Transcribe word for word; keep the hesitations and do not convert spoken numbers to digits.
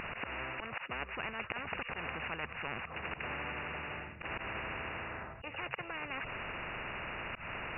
Und zwar zu einer ganz bestimmten Verletzung. Ich hatte meine